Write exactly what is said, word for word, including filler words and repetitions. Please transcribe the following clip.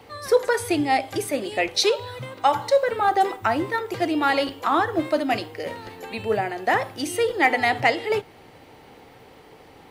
super singer இசை நிகழ்ச்சி October மாதம் ஐந்தாம் திகதி மாலை ஆறு முப்பது மணிக்கு விபுலானந்தா இசை நடன பல்கலை